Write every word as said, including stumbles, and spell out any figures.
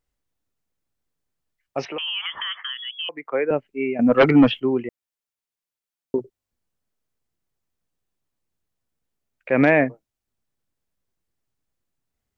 اصل هو بيقيدها في ايه؟ يعني الراجل مشلول يعني. كمان.